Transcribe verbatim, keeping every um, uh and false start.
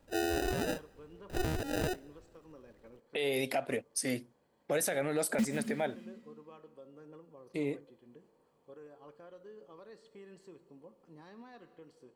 Eh, DiCaprio, sí. Por eso ganó el Oscar, si no estoy mal. ഒരുപാട് ബന്ധങ്ങളും വളർത്താൻ പറ്റിയിട്ടുണ്ട്. ഒരു ആൾക്കാരത് അവരെ എക്സ്പീരിയൻസ് വെക്കുമ്പോൾ ന്യായമായ റിട്ടേൺസ്